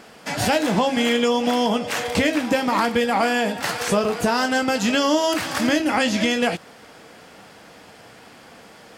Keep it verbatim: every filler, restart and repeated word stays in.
خلهم يلومون كل دمعة بالعين، صرت أنا مجنون من عشق الحب.